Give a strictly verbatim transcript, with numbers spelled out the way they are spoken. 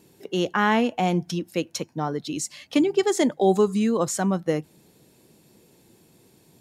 A I and deepfake technologies. Can you give us an overview of some of the